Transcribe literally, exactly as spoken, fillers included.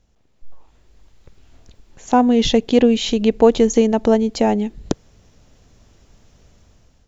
самые шокирующие гипотезы инопланетяне